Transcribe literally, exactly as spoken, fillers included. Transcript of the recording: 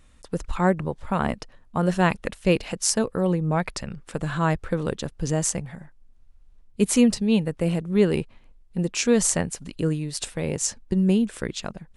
with pardonable pride, on the fact that fate had so early marked him for the high privilege of possessing her. It seemed to me that they had really, in the truest sense of the ill-used phrase, been made for each other.